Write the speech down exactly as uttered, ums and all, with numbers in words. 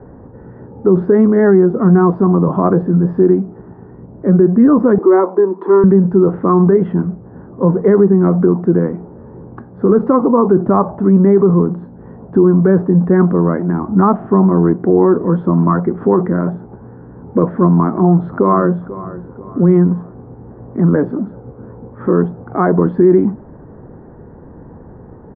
Those same areas are now some of the hottest in the city, and the deals I grabbed then turned into the foundation of everything I've built today. So let's talk about the top three neighborhoods to invest in Tampa right now, not from a report or some market forecast, but from my own scars, wins, and lessons. First, Ybor City.